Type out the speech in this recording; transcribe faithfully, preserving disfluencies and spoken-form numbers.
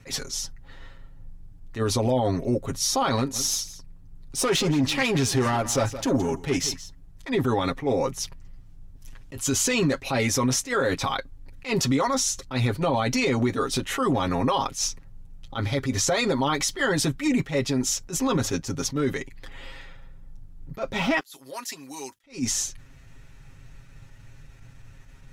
There is a long, awkward silence, so she then changes her answer to world peace, and everyone applauds. It's a scene that plays on a stereotype, and to be honest, I have no idea whether it's a true one or not. I'm happy to say that my experience of beauty pageants is limited to this movie. But perhaps wanting world peace